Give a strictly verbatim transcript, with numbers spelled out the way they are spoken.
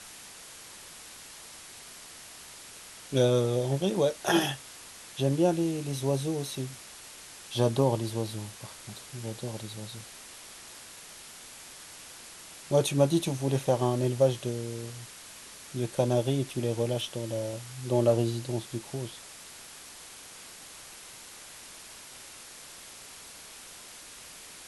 Euh, en vrai, ouais. J'aime bien les, les oiseaux aussi. J'adore les oiseaux, par contre. J'adore les oiseaux. Ouais, tu m'as dit que tu voulais faire un élevage de, de canaris et tu les relâches dans la, dans la résidence du Crous.